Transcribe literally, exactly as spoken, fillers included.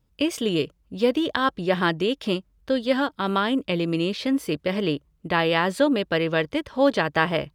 इसलिए यदि आप यहाँ देखें तो यह अमाइन एलिमिनेशन से पहले डाईऐज़ो में परिवर्तित हो जाता है।